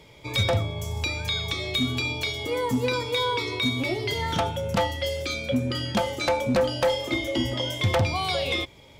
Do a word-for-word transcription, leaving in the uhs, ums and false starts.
Yo, yo, yo, hey, yo.